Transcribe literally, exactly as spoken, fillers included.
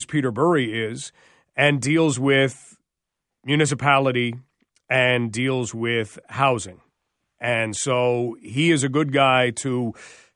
Peter Burry is, and deals with municipality and deals with housing. And so he is a good guy to